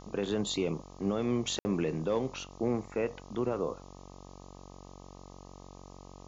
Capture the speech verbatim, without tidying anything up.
presenciem no em semblen, doncs, un fet durador.